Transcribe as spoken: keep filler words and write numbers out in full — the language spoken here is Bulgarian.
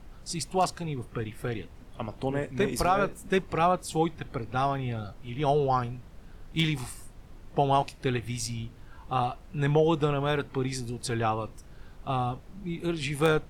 са изтласкани в периферията. Ама то не, те, не правят, изглед... те правят своите предавания или онлайн, или в по-малки телевизии, а, не могат да намерят пари за да оцеляват, а, и живеят